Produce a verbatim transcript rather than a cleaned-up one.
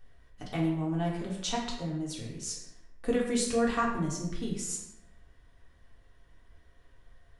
At any moment I could have checked their miseries, could have restored happiness and peace.